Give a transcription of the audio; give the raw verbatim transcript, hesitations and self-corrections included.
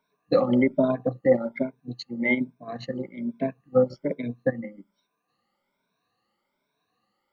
The only part of the aircraft which remained partially intact was the infanage.